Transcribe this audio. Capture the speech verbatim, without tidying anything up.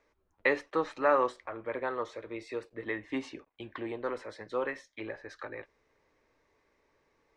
Estos lados albergan los servicios del edificio, incluyendo los ascensores y las escaleras.